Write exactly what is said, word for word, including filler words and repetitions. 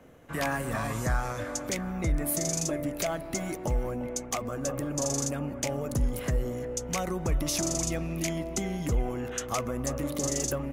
Yeah, yeah, yeah. പെണ്ണിന് സിംബതി കാട്ടി ഓൻ അവളതിൽ മൗനം ഓതി ഹേ മറുപടി ശൂന്യം നീട്ടിയോൾ അവനതിൽ ഖേദം